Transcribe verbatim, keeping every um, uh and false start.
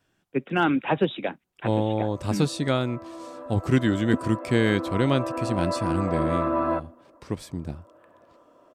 베트남 다섯 시간. 다섯 시간. 어, 다섯 시간. 어, 그래도 요즘에 그렇게 저렴한 티켓이 많지 않은데 아, 부럽습니다.